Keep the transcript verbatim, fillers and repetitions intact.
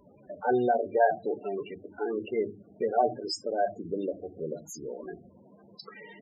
allargato anche, anche per altre strati della popolazione.